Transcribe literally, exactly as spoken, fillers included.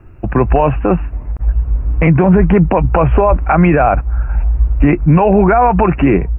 propuestas. Entonces, ¿qué pasó a mirar? Que no jugaba, ¿por qué?